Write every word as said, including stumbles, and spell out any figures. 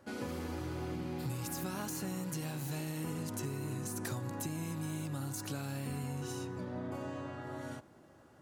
Nichts, was in der Welt ist, kommt dem jemals gleich.